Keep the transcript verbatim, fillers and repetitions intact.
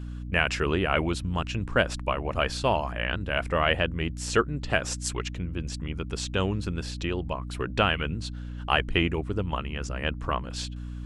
Naturally, I was much impressed by what I saw, and after I had made certain tests which convinced me that the stones in the steel box were diamonds, I paid over the money as I had promised.